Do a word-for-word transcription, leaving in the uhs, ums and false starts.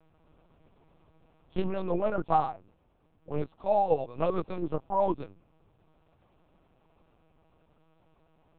Even in the wintertime, when it's cold and other things are frozen.